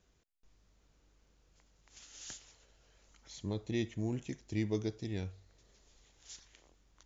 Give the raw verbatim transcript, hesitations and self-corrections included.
смотреть мультик три богатыря